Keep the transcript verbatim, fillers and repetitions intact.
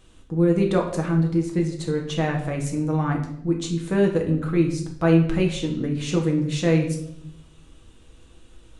The worthy doctor handed his visitor a chair facing the light, which he further increased by impatiently shoving the shades.